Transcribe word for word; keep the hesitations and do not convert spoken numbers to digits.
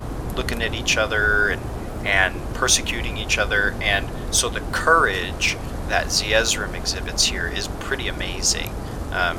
looking at each other and and persecuting each other, and so the courage that Zeezrom exhibits here is pretty amazing. Um,